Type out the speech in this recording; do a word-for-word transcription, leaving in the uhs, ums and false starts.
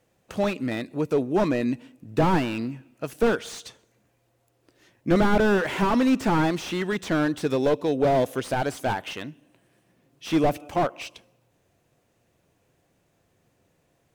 appointment with a woman dying of thirst. No matter how many times she returned to the local well for satisfaction, she left parched.